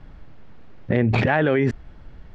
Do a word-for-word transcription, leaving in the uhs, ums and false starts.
En- Ya lo hice.